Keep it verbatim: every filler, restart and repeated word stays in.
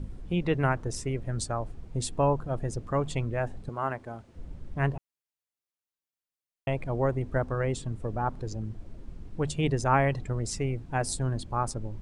He did not deceive himself. He spoke of his approaching death to Monica, and make a worthy preparation for baptism, which he desired to receive as soon as possible.